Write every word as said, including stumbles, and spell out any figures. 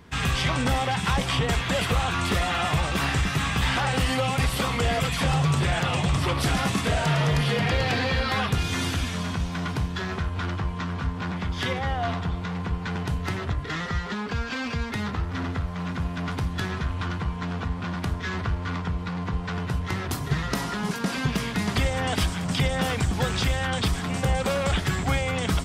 You know that I kept this lockdown. I need somewhere to top down, from top down, yeah. Yeah. This game will change, never win